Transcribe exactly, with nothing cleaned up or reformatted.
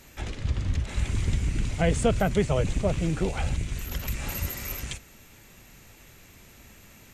Allez, ça taper, ça va être fucking cool.